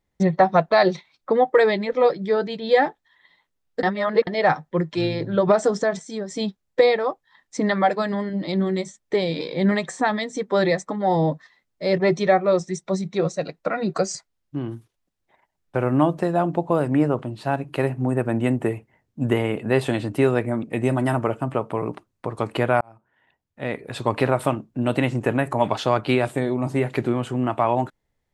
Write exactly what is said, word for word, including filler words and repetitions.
Está fatal. ¿Cómo prevenirlo? Yo diría la mejor manera, porque lo vas a usar sí o sí, pero sin embargo en un, en un, este, en un examen sí podrías como eh, retirar los dispositivos electrónicos. Mm. Pero ¿no te da un poco de miedo pensar que eres muy dependiente de, de eso, en el sentido de que el día de mañana, por ejemplo, por, por cualquiera, eh, eso, cualquier razón, no tienes internet, como pasó aquí hace unos días que tuvimos un apagón